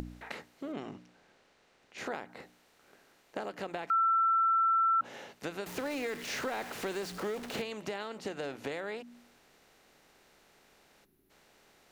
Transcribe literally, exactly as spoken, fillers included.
Hmm, trek. That'll come back. The, the three-year trek for this group came down to the very